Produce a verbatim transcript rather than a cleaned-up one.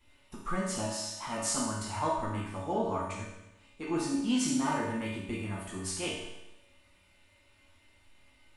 The princess had someone to help her make the hole larger. It was an easy matter to make it big enough to escape.